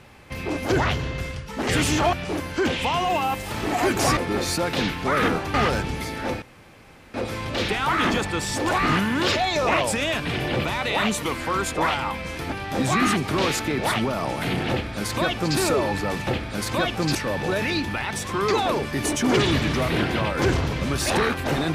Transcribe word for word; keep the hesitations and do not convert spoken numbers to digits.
Follow up. The second player wins. Down to just a slip. It's in. That ends the first round. He's using throw escapes well and has kept themselves out, has kept them trouble. Ready? That's true. Go. It's too early to drop your guard. A mistake can end